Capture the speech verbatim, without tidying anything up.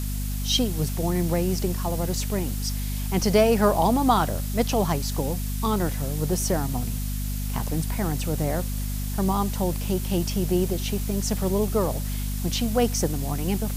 She was born and raised in Colorado Springs, and today her alma mater, Mitchell High School, honored her with a ceremony. Catherine's parents were there. Her mom told K K T V that she thinks of her little girl when she wakes in the morning and before